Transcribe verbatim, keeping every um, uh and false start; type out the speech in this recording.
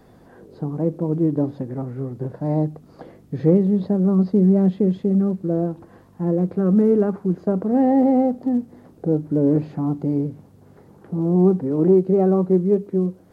sont répandus dans ce grand jour de fête. Jésus s'avance et vient chercher nos pleurs, à l'acclamer la foule s'apprête, peuple chanter. Oh, puis on l'écrit alors que Dieu